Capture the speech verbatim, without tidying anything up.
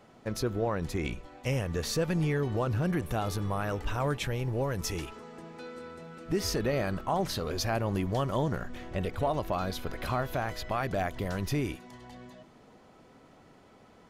comprehensive warranty and a seven year, one hundred thousand mile powertrain warranty. This sedan also has had only one owner and it qualifies for the Carfax buyback guarantee.